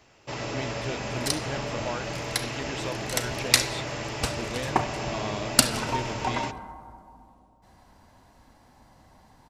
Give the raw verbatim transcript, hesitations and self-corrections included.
I mean, to, to move him for Hart and give yourself a better chance to win uh, and to be able to beat